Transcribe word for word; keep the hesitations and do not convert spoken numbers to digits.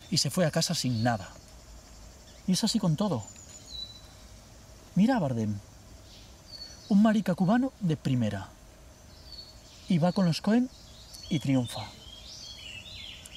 y se fue a casa sin nada. Y es así con todo. Mira a Bardem, un marica cubano de primera, y va con los Cohen y triunfa.